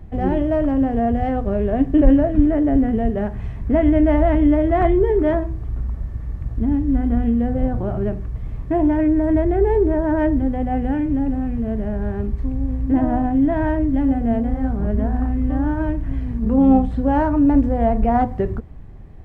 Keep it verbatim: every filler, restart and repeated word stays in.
La la la la la la la la la la la la la la la la la la la la la la la la. Bonsoir, mademoiselle Agathe.